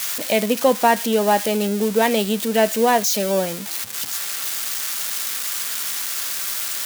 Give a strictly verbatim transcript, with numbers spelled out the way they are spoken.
erdiko patio baten inguruan egituratua zegoen.